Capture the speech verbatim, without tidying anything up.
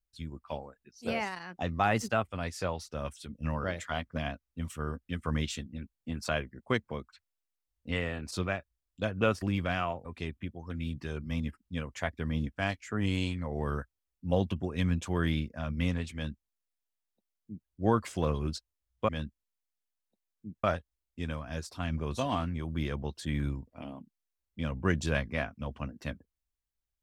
you would call it. It's yeah. I buy stuff and I sell stuff to, in order right. to track that info, information in, inside of your QuickBooks. And so that, that does leave out, okay, people who need to manu- you know, track their manufacturing or multiple inventory uh, management workflows. But, but, you know, as time goes on, you'll be able to, um, you know, bridge that gap, no pun intended.